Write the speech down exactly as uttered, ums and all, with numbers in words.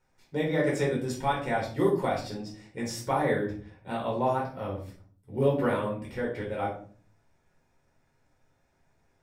Maybe I could say that this podcast, your questions, inspired uh, a lot of Will Brown, the character that I've